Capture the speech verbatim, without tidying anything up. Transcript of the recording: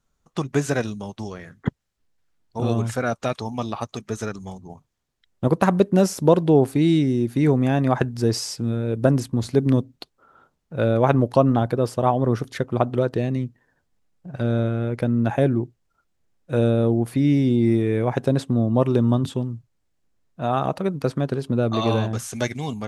حطوا البذرة للموضوع يعني. هو اه، والفرقة بتاعته هم اللي حطوا البذرة للموضوع. انا كنت حبيت ناس برضو في فيهم، يعني واحد زي س- باند اسمه سليب نوت. آه واحد مقنع كده الصراحة، عمري ما شفت شكله لحد دلوقتي يعني. آه كان حلو. آه وفي واحد تاني اسمه مارلين مانسون. آه اعتقد انت سمعت الاسم ده قبل كده اه يعني. بس مجنون